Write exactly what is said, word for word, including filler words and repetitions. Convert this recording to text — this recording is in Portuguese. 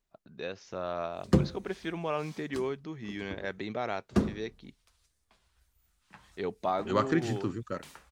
dessa. Por isso que eu prefiro morar no interior do Rio, né? É bem barato viver aqui. Eu pago. Eu acredito, viu, cara?